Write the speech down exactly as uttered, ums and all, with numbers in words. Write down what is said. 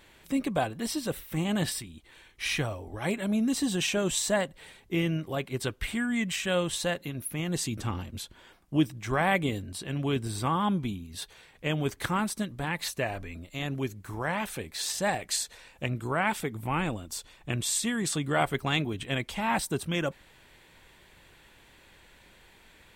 Think about it. This is a fantasy show, right? I mean, this is a show set in, like, it's a period show set in fantasy times with dragons and with zombies and with constant backstabbing and with graphic sex and graphic violence and seriously graphic language and a cast that's made up.